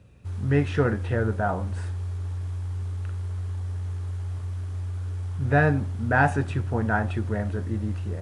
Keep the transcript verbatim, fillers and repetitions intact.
make sure to tear the balance. Then mass at two point nine two grams of E D T A.